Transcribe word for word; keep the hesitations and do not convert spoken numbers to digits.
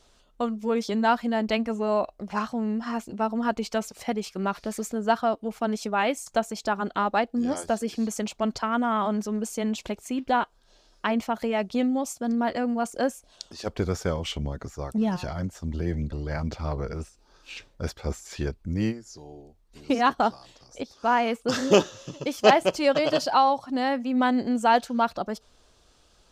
Und wo ich im Nachhinein denke, so, warum, hast, warum hatte ich das fertig gemacht? Das ist eine Sache, wovon ich weiß, dass ich daran arbeiten muss, ja, ich, dass ich ein bisschen spontaner und so ein bisschen flexibler einfach reagieren muss, wenn mal irgendwas ist. Ich habe dir das ja auch schon mal gesagt. Ja. Was ich eins im Leben gelernt habe, ist, es passiert nie so, wie ja, du es geplant hast. Ich weiß. Ist, ich weiß theoretisch auch, ne, wie man einen Salto macht, aber ich